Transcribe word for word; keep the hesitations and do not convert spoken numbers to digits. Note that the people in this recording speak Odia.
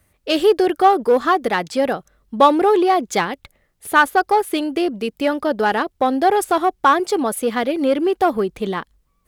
ଏହି ଦୁର୍ଗ ଗୋହାଦ୍ ରାଜ୍ୟର ବମ୍ରୌଲିୟା ଜାଟ୍, ଶାସକ ସିଂଦେବ୍ ଦ୍ୱିତୀୟଙ୍କ ଦ୍ୱାରା ପନ୍ଦରଶହ ପାଞ୍ଚ ମସିହାରେ ନିର୍ମିତ ହୋଇଥିଲା ।